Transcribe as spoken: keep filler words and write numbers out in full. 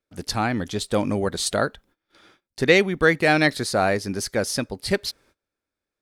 the time, or just don't know where to start? Today we break down exercise and discuss simple tips